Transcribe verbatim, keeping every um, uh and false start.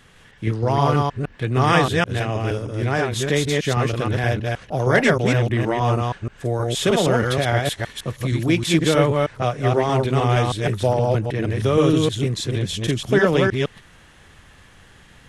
Iran denies it. Now, the United States, Jonathan, had already blamed Iran for similar attacks a few weeks ago. Uh, Iran denies involvement in those incidents too clearly.